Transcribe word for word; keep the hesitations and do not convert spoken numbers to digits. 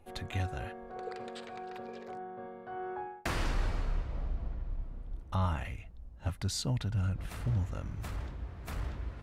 together. I have to sort it out for them.